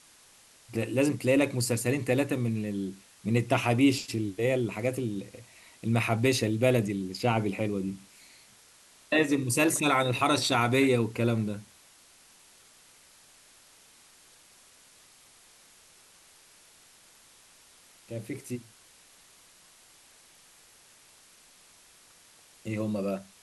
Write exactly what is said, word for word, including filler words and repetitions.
لازم تلاقي لك مسلسلين ثلاثة من ال... من التحابيش اللي هي الحاجات ال- المحبشة البلدي الشعبي الحلوة دي. لازم مسلسل عن الحارة الشعبية والكلام ده. كان في كتير. ايه هما بقى؟